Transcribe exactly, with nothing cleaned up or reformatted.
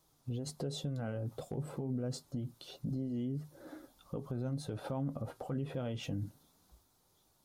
Gestational trophoblastic disease represents a form of proliferation.